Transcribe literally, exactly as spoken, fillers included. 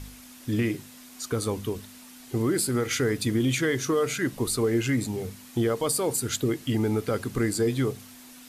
«Ли», – сказал тот, – «вы совершаете величайшую ошибку в своей жизни. Я опасался, что именно так и произойдет».